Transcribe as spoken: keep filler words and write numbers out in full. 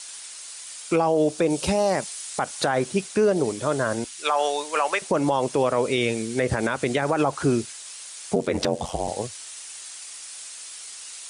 เราเป็นแค่ปัจจัยที่เกื้อหนุนเท่านั้นเราเราไม่ควรมองตัวเราเองในฐานะเป็นญาติว่าเราคือผู้เป็นเจ้าของ